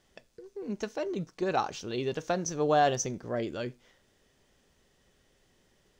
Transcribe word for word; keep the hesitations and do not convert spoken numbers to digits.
Mm, defending's good, actually. The defensive awareness isn't great, though.